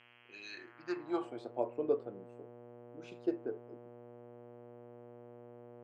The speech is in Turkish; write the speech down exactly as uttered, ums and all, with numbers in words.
Eee, bir de biliyorsun, işte, patronu da tanıyorsun. Bu şirkette